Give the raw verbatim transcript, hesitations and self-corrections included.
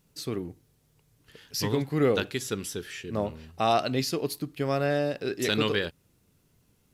procesorů si no, konkurujou. Taky jsem se všiml. No, a nejsou odstupňované... Cenově. Jako to,